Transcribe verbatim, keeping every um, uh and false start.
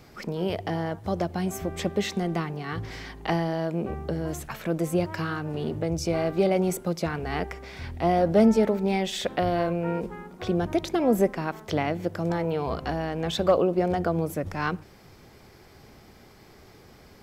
kuchni poda Państwu przepyszne dania z afrodyzjakami, będzie wiele niespodzianek, będzie również klimatyczna muzyka w tle w wykonaniu naszego ulubionego muzyka.